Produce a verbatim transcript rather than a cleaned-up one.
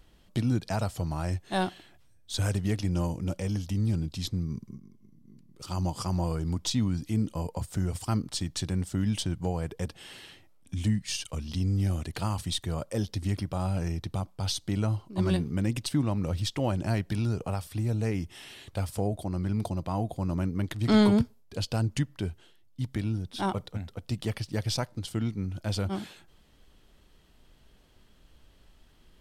billedet er der for mig, ja. Så er det virkelig, når, når alle linjerne, de sådan rammer, rammer motivet ind og, og fører frem til, til den følelse, hvor at, at lys og linjer og det grafiske og alt det virkelig bare, det bare, bare spiller. Nemlig. Og man, man er ikke i tvivl om det, og historien er i billedet, og der er flere lag, der er forgrund og mellemgrund og baggrund, og man, man kan virkelig mm-hmm. gå, altså der er en dybde i billedet, ja. og, og, og det, jeg, kan, jeg kan sagtens følge den. Altså, ja.